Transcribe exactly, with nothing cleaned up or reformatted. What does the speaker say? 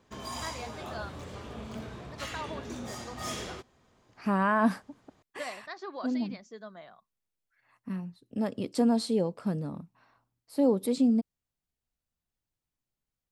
他连那个那个到后行程都不知道。哈，对，但是我是一点事都没有。啊，那也真的是有可能。所以我最近那